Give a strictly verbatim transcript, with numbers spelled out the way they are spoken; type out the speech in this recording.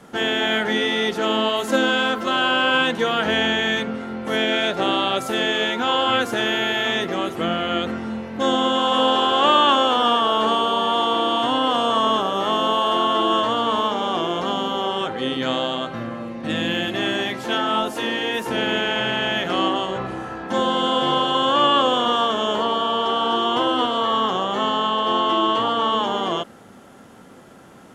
Mary, Joseph, lend your hand, with us sing our Savior's birth. Gloria in excelsis Deo.